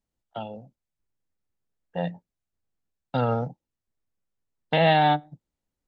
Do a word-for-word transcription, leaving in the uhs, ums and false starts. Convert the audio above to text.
ờ thế ờ thế